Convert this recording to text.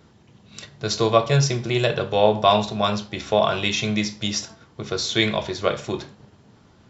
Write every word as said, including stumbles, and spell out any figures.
The Slovakian simply let the ball bounce once before unleashing this beast with a swing of his right foot